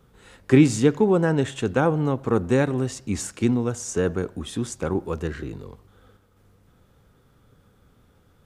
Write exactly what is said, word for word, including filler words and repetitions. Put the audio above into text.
крізь яку вона нещодавно продерлась і скинула з себе усю стару одежину.